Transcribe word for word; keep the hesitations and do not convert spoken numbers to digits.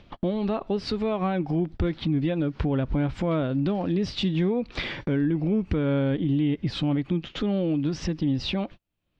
On va recevoir un groupe qui nous vient pour la première fois dans les studios. Euh, le groupe, euh, il est, ils sont avec nous tout au long de cette émission.